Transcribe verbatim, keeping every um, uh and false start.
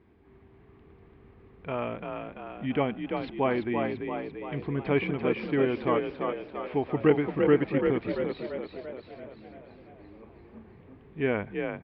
Uh, you don't display the implementation of that stereotype for, for, brevi for brevity purposes. Yeah.